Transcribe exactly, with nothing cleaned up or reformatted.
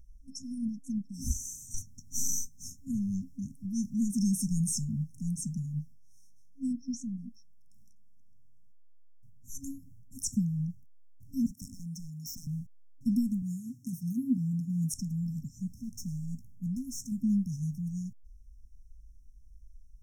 It's really thank you. Alright, but we'll have it off again soon. Thanks again. Thank you so much. No, it's fine. I'll let that one down with you. And by the way, if you're anyone who wants to learn how to help your child when they're struggling behaviorally,